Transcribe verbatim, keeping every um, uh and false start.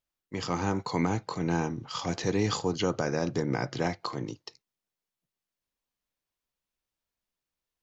میخواهم کمک کنم خاطره خود را بدل به مدرک کنید.